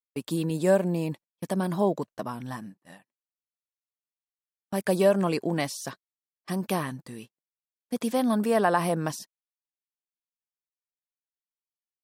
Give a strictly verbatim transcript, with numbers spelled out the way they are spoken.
kiinni Jörniin ja tämän houkuttavaan lämpöön. Vaikka Jörn oli unessa, hän kääntyi, veti Venlan vielä lähemmäs